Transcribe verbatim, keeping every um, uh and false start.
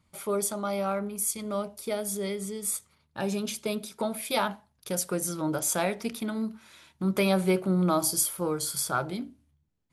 força maior me ensinou que às vezes a gente tem que confiar que as coisas vão dar certo e que não, não tem a ver com o nosso esforço, sabe?